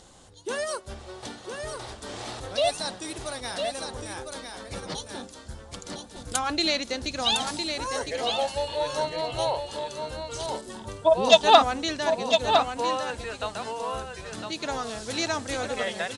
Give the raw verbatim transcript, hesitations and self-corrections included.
sir தூக்கிட்டு போறங்க மேல தூக்கிட்டு போறங்க மேல போங்க நான் வண்டில ஏறி தெந்திக்குறோம் நான் வண்டில ஏறி தெந்திக்குறோம் வண்டில தான் இருக்கு வண்டில தான் இருக்கு தெந்திக்குறோம் வாங்க வெளிய தான் அப்படியே வந்து